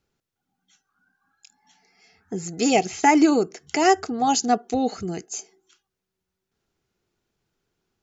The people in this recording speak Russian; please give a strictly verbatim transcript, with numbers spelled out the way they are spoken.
сбер салют как можно пухнуть